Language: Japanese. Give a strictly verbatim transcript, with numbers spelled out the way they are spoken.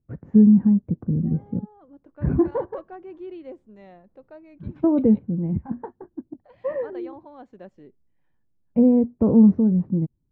普通に入ってくるんですよ。トカゲか、トカゲギリですね。トカゲギリ。そうですね。まだよんほん足だし。えーっと、うん、そうですね。